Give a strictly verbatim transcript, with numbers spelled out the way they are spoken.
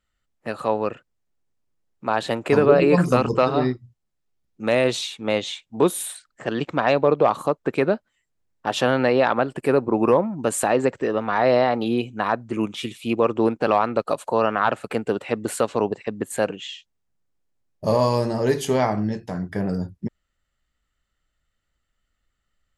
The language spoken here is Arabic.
الخور. ما عشان طب كده قول بقى لي ايه بقى هتظبط لنا اخترتها. ايه؟ ماشي ماشي، بص خليك معايا برضو على الخط كده، عشان انا ايه عملت كده بروجرام، بس عايزك تبقى معايا يعني ايه نعدل ونشيل فيه برضو، وانت لو عندك افكار انا عارفك انت بتحب السفر وبتحب تسرش. اه انا قريت شويه عن النت عن كندا.